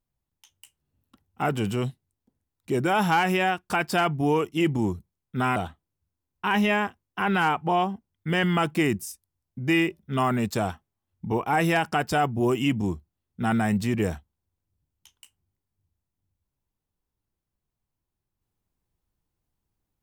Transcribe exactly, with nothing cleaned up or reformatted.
Ajụjụ: kedu aha ahịa kacha buo ibu n'ala? Ahịa a na-akpọ Main Market dị n'Ọnịcha bụ ahịa kacha buo ibu na Naịjirịa.